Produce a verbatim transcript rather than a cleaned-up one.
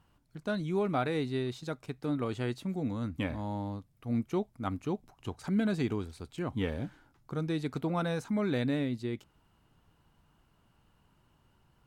일단 이월 말에 이제 시작했던 러시아의 침공은 예. 어, 동쪽, 남쪽, 북쪽 삼 면에서 이루어졌었죠. 예. 그런데 이제 그 동안에 삼월 내내 이제